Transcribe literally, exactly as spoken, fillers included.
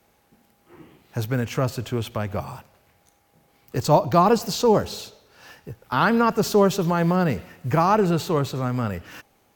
has been entrusted to us by God. It's all, God is the source. I'm not the source of my money. God is the source of my money.